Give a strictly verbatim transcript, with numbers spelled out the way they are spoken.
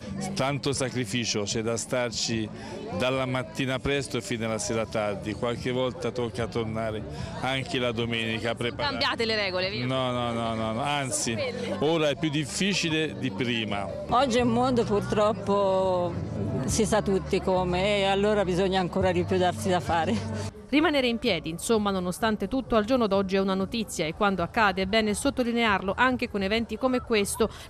Tanto sacrificio, c'è da starci dalla mattina presto e fino alla sera tardi, qualche volta tocca tornare anche la domenica a preparare. Cambiate le regole? Via. No, no, no, no, no, anzi ora è più difficile di prima. Oggi il mondo purtroppo si sa tutti come e allora bisogna ancora di più darsi da fare. Rimanere in piedi, insomma, nonostante tutto, al giorno d'oggi è una notizia e quando accade è bene sottolinearlo anche con eventi come questo.